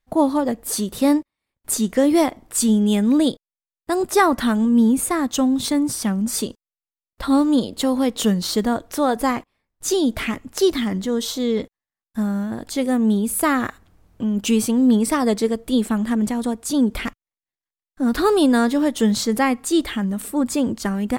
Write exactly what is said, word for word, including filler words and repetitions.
过后的几天、几个月、几年里，当教堂弥撒钟声响起， Tommy 就会准时的坐在祭坛，祭坛就是呃这个弥撒嗯举行弥撒的这个地方，他们叫做祭坛。呃 Tommy 呢就会准时在祭坛的附近找一个